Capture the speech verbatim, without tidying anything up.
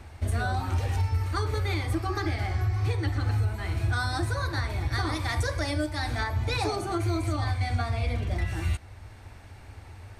あんまねそこまで変な感覚はない。ああそうなんや。あなんかちょっと エム 感があってそうそうそうそうメンバーがいるみたいな感じ。